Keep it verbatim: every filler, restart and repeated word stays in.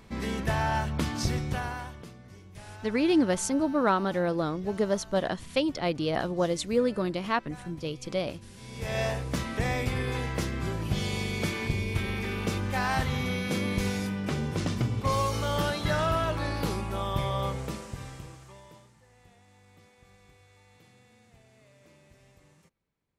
The reading of a single barometer alone will give us but a faint idea of what is really going to happen from day to day.